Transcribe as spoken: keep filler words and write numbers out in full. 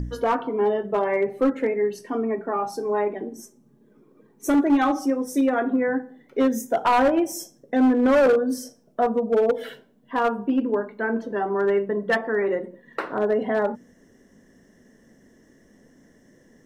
was documented by fur traders coming across in wagons. Something else you'll see on here is the eyes and the nose of the wolf have beadwork done to them, or they've been decorated. Uh, they have